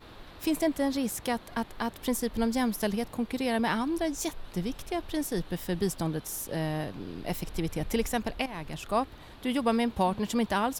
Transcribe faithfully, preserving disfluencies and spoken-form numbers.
Finns det inte en risk att, att, att principen om jämställdhet konkurrerar med andra jätteviktiga principer för biståndets eh, effektivitet? Till exempel ägarskap. Du jobbar med en partner som inte alls